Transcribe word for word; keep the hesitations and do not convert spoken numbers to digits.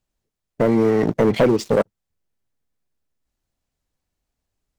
كان كان حلو الصراحة.